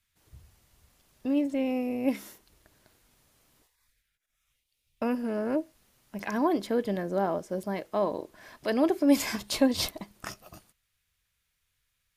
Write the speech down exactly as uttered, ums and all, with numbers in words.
Amazing. Uh-huh. Like I want children as well, so it's like, oh, but in order for me to have children,